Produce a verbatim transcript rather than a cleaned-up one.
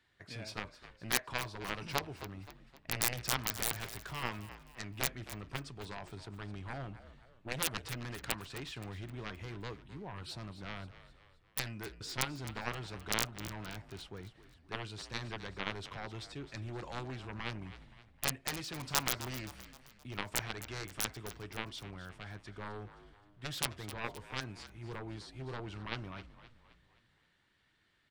Yeah. And so, and that caused a lot of trouble for me. And anytime my dad had to come and get me from the principal's office and bring me home, we'd have a ten-minute conversation where he'd be like, hey, look, you are a son of God. And the sons and daughters of God, we don't act this way. There is a standard that God has called us to, and he would always remind me. And any single time I'd leave, you know, if I had a gig, if I had to go play drums somewhere, if I had to go do something, go out with friends, he would always, he would always remind me, like,